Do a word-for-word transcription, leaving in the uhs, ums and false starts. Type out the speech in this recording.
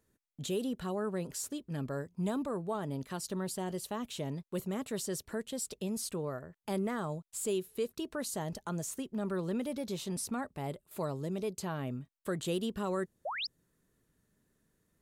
J D Power ranks Sleep Number number one in customer satisfaction with mattresses purchased in-store. And now, save fifty percent on the Sleep Number Limited Edition Smart Bed for a limited time. For J D Power...